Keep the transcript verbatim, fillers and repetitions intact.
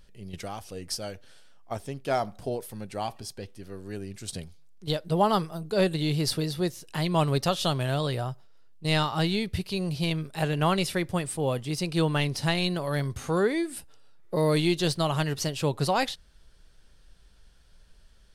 in your draft league. So I think um, Port from a draft perspective are really interesting. Yep, the one I'm, I'll go to you here, Swizz, with Amon. We touched on him earlier. Now, are you picking him at a ninety-three point four? Do you think he'll maintain or improve, or are you just not one hundred percent sure? Because I actually...